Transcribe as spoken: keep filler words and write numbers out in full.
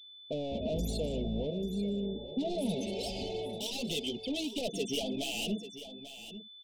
Uh, I'm sorry, what are you? Yes! I'll give you three guesses, young man.